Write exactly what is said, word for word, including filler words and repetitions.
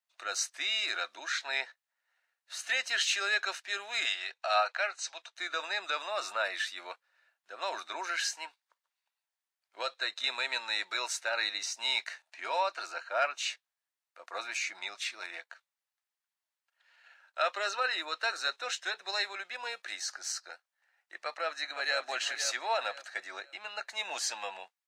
простые, радушные. Встретишь человека впервые, а кажется, будто ты давным-давно знаешь его, давно уж дружишь с ним. Вот таким именно и был старый лесник Петр Захарыч по прозвищу Мил Человек. А прозвали его так за то, что это была его любимая присказка. И, по правде говоря, больше всего она подходила именно к нему самому,